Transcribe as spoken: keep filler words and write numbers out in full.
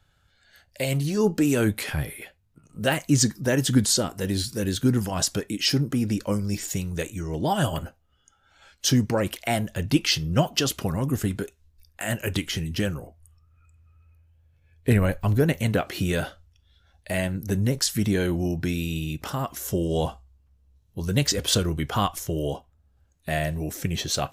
and you'll be okay. That is a, that is a good start. That is that is good advice, but it shouldn't be the only thing that you rely on to break an addiction, not just pornography, but an addiction in general. Anyway, I'm going to end up here, and the next video will be part four. Well, the next episode will be part four, and we'll finish this up